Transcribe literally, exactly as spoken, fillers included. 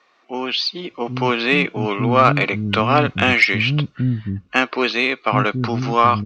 aussi opposé aux lois électorales injustes, imposées par le pouvoir